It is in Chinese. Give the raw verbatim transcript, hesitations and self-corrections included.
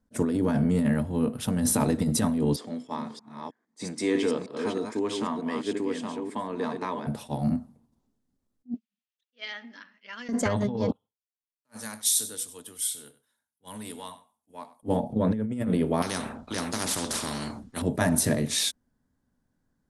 煮了一碗面，然后上面撒了一点酱油、葱花，然后紧接着他的桌上每个桌上放了两大碗糖。天哪！然后又加的面，大家吃的时候就是往里挖挖往往那个面里挖两两大勺糖，然后拌起来吃。